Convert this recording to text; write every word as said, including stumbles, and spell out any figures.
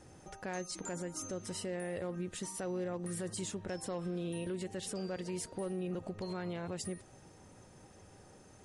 pokazać to, co się robi przez cały rok w zaciszu pracowni. Ludzie też są bardziej skłonni do kupowania właśnie